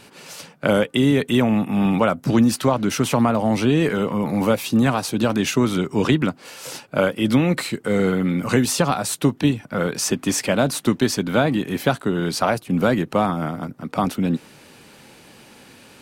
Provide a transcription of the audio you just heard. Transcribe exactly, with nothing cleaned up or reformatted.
Euh, et et on, on voilà pour une histoire de chaussures mal rangées, euh, on va finir à se dire des choses horribles. Euh, et donc euh, réussir à stopper euh, cette escalade, stopper cette vague et faire que ça reste une vague et pas un, un, pas un tsunami.